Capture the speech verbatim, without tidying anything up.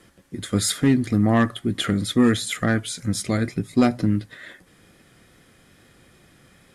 It was faintly marked with transverse stripes and slightly flattened.